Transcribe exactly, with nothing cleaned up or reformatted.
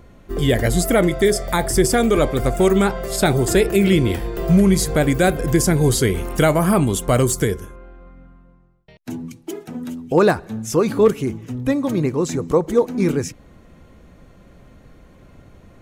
y haga sus trámites accesando la plataforma San José en línea. Municipalidad de San José. Trabajamos para usted. Hola, soy Jorge. Tengo mi negocio propio y recibo